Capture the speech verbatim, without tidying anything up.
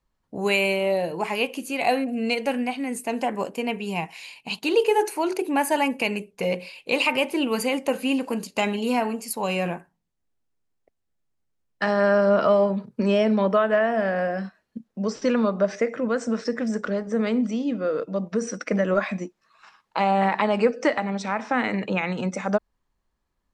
و... وحاجات كتير قوي بنقدر ان احنا نستمتع بوقتنا بيها. احكي لي كده طفولتك مثلا كانت ايه الحاجات الوسائل الترفيه اللي كنت بتعمليها وانتي صغيرة؟ اه آه، يعني الموضوع ده آه، بصي لما بفتكره بس بفتكر ذكريات زمان دي ب- بتبسط كده لوحدي. آه انا جبت انا مش عارفه إن- يعني انت حضرتي